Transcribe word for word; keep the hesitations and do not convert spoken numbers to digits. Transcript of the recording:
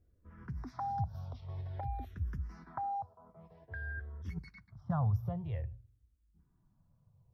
下午三点。